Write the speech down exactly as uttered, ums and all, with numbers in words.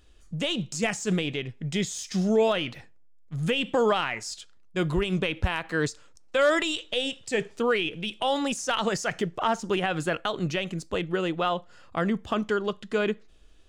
They decimated, destroyed, vaporized the Green Bay Packers thirty-eight to three. The only solace I could possibly have is that Elgton Jenkins played really well. Our new punter looked good.